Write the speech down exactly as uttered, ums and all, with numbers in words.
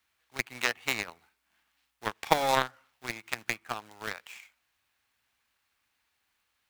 we can get healed. We're poor, we can become rich.